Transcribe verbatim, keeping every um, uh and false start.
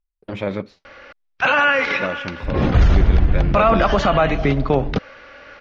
أنا مش عايز أطلع عشان خلاص جيت الامتحان ده. Proud ako sa body pain ko.